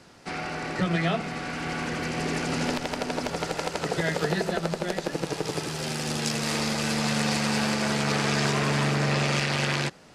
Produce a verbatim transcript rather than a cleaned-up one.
Coming up, preparing for his demonstration.